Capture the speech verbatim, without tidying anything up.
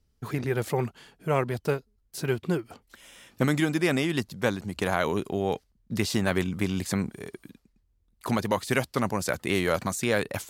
skiljer det från hur arbetet ser ut nu? Ja, men grundidén är ju lite, väldigt mycket det här och, och det Kina vill, vill liksom komma tillbaka till rötterna på något sätt är ju att man ser